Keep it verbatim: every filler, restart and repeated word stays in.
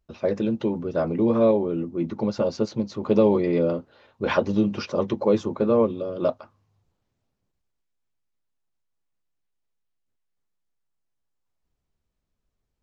الحاجات اللي انتوا بتعملوها وال- ويديكم مثلا اسسمنتس وكده وي- ويحددوا انتوا اشتغلتوا كويس وكده ولا لا؟